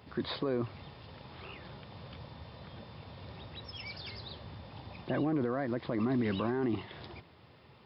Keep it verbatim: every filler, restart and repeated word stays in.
Good slew. That one to the right looks like it might be a brownie.